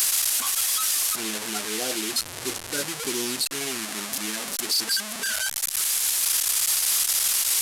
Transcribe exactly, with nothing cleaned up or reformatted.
en los navegables esta diferencia en densidad de sesenta.